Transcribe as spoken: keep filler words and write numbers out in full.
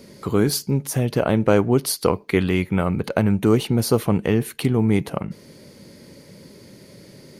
größten zählte ein bei Woodstock gelegener mit einem Durchmesser von elf Kilometern.